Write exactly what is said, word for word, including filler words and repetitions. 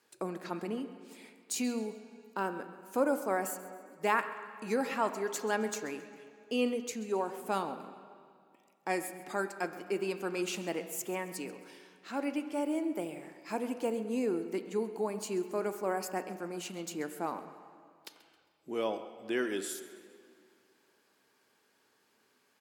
owned company to um, photofluoresce that your health, your telemetry into your phone as part of the information that it scans you. How did it get in there? How did it get in you that you're going to photofluoresce that information into your phone? Well, there is